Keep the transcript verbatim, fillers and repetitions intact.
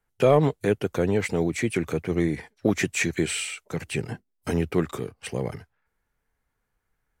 Там это, конечно, учитель, который учит через картины, а не только словами.